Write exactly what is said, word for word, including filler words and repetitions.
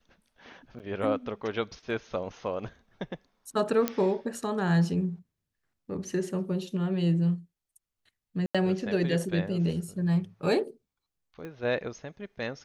Virou, trocou de obsessão só, né? Só trocou o personagem. A obsessão continua a mesma. Mas é Eu muito doido sempre essa penso. dependência, né? Oi? Pois é, eu sempre penso